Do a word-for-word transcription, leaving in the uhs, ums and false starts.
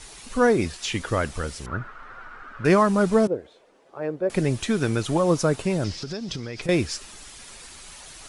"Praised," she cried presently. "They are my brothers. I am beckoning to them as well as I can for them to make haste."